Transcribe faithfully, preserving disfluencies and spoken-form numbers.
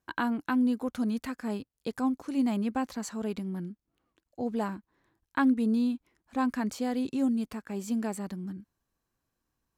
आं आंनि गथ'नि थाखाय एकाउन्ट खुलिनायनि बाथ्रा सावरायदोंमोन, अब्ला आं बिनि रांखान्थियारि इयुननि थाखाय जिंगा जादोंमोन।